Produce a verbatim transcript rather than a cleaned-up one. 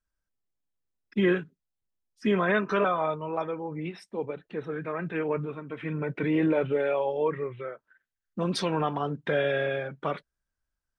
Sì, eh. Sì, ma io ancora non l'avevo visto perché solitamente io guardo sempre film thriller o horror. Non sono un amante